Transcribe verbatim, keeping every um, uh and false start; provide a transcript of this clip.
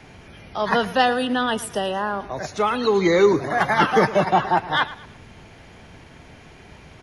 Of a very nice day out. I'll strangle you.